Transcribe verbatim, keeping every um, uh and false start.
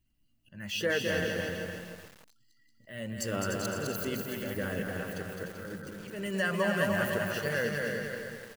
And I shared that. And uh, the feedback I got after, even in that moment after I shared,